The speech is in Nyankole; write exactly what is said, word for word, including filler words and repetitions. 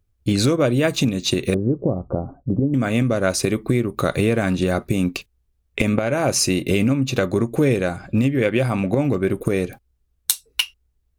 Izooba rya kinekye eririkwaka riri enyuma y'embaraasi erikwiruka ey'erangi ya pink. Embaraasi eine omukira gurikwera n'ebyoya by'aha mugongo birikwera.